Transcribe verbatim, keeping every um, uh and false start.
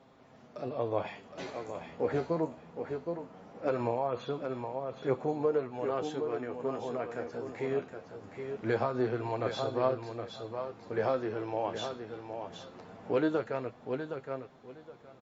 الأضاحي. وفي قرب وفي قرب المواسم المواسم يكون من المناسب أن يكون هناك تذكير لهذه المناسبات ولهذه المواسم. ولذا كانت ولذا كانت ولذا كانت